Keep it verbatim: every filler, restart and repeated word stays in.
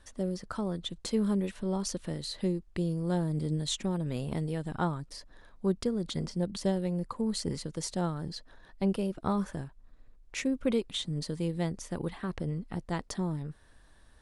There was a college of two hundred philosophers who, being learned in astronomy and the other arts, were diligent in observing the courses of the stars, and gave Arthur true predictions of the events that would happen at that time.